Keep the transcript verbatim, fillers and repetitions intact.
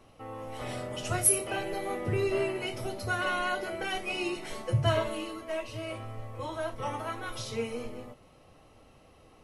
On choisit pas non plus les trottoirs de Manille, de Paris ou d'Alger pour apprendre à marcher.